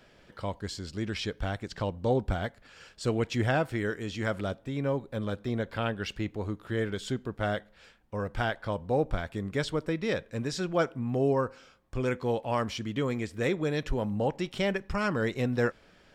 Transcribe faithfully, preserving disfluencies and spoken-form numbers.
Caucus's leadership PAC. It's called Bold PAC. So what you have here is you have Latino and Latina Congress people who created a super PAC or a PAC called Bold PAC. And guess what they did? And this is what more political arms should be doing, is they went into a multi-candidate primary in their